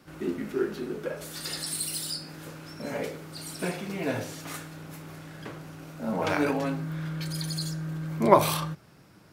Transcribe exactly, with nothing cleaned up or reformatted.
Baby birds are the best. Alright, back in your nest. I want a little one. Whoa.